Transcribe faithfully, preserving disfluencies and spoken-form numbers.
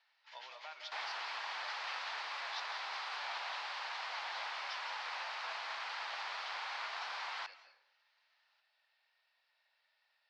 ahol a város